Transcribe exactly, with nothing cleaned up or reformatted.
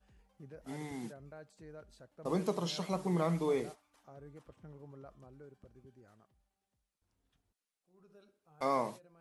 രണ്ടാഴ്ച ചെയ്താൽ ശക്തമായ طب انت ترشح لك من عنده ايه ആരോഗ്യ പ്രശ്നങ്ങൾക്കുമുള്ള നല്ലൊരു പ്രതിവിധിയാണ്. കൂടുതൽ ആരോഗ്യകരമായ